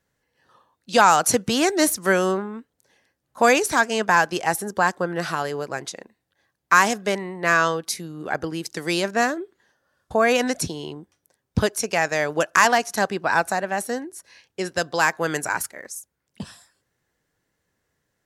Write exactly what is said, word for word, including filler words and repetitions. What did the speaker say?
Y'all, to be in this room, Corey's talking about the Essence Black Women in Hollywood luncheon. I have been now to, I believe, three of them. Corey and the team put together what I like to tell people outside of Essence is the Black Women's Oscars.